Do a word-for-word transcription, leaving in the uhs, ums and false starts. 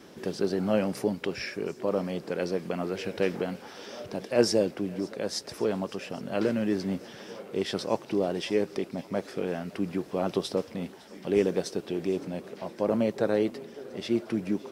Ez, ez egy nagyon fontos paraméter ezekben az esetekben, tehát ezzel tudjuk ezt folyamatosan ellenőrizni, és az aktuális értéknek megfelelően tudjuk változtatni a lélegeztetőgépnek a paramétereit, és így tudjuk